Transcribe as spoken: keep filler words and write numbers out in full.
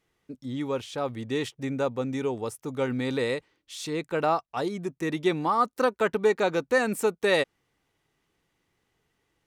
ಈ ವರ್ಷ ವಿದೇಶ್ದಿಂದ ಬಂದಿರೋ ವಸ್ತುಗಳ್ಮೇಲೆ ಶೇಕಡ ಐದ್ ತೆರಿಗೆ ಮಾತ್ರ ಕಟ್ಬೇಕಾಗತ್ತೆ ಅನ್ಸತ್ತೆ.